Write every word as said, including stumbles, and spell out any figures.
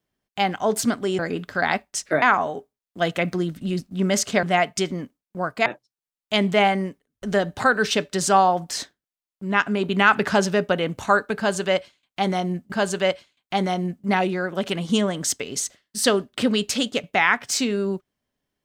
and ultimately married, correct? Correct. Out, like I believe you, you miscarried, that didn't work out. Correct. And then the partnership dissolved, not maybe not because of it, but in part because of it. And then because of it. And then now you're like in a healing space. So can we take it back to